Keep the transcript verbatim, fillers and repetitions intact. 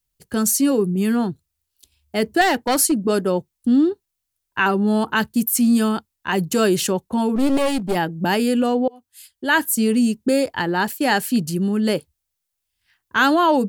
kan sí òmíràn. Ẹ̀tọ́ ẹ̀kọ́ sì gbọdọ̀ kún àwọn akitiyan àjọ ìṣọ̀kan orílẹ̀-èdè àgbáyé lọ́wọ́ láti rí i pé àlàáfíà fìdí múlẹ̀. Àwọn òbí